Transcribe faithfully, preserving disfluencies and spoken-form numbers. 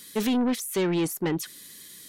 living with serious mental